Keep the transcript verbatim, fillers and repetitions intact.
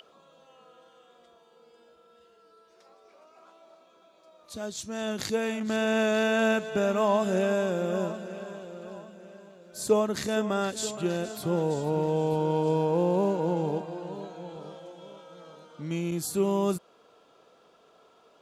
چشم خیمه به راه سرخ مشک تو میسوز